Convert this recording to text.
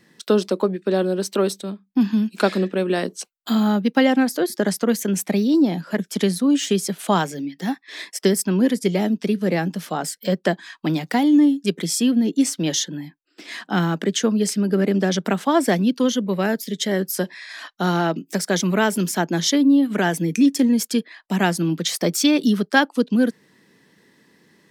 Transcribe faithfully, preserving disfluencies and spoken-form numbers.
Что же такое биполярное расстройство? Угу. И как оно проявляется? Биполярное расстройство — это расстройство настроения, характеризующееся фазами. Да? Соответственно, мы разделяем три варианта фаз. Это маниакальные, депрессивные и смешанные. А, причем, если мы говорим даже про фазы, они тоже бывают, встречаются, а, так скажем, в разном соотношении, в разной длительности, по-разному по частоте. И вот так вот мы...